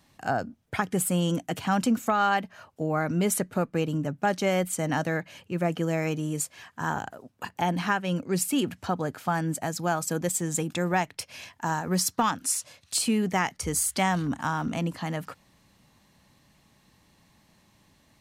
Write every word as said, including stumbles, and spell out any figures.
uh, practicing accounting fraud or misappropriating their budgets and other irregularities uh, and having received public funds as well. So this is a direct uh, response to that to stem um, any kind of